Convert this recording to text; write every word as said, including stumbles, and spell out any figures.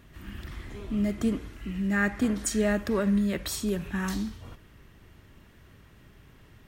Na tintcia tuahmi a phi a hman.